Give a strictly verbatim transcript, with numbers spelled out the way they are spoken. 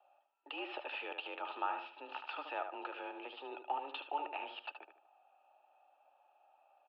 Dies führt jedoch meistens zu sehr ungewöhnlichen und unecht